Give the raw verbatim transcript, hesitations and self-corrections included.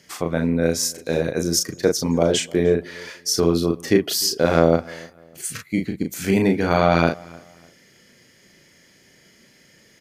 verwendest. Äh, also es gibt ja zum Beispiel so, so Tipps, äh, weniger